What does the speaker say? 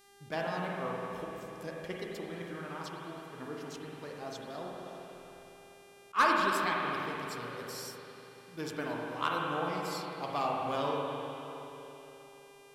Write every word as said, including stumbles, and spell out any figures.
bet on it or pick it to win if you're in an Oscar pool for an original screenplay as well. I just happen to think it's a, it's, there's been a lot of noise about, well,